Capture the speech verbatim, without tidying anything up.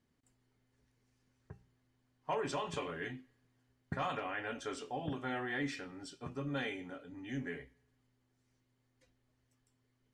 Horizontally, Cardine enters all the variations of the main Numi.